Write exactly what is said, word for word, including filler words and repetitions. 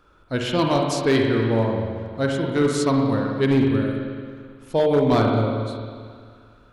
I shall not stay here long. I shall go somewhere, anywhere. Follow my nose.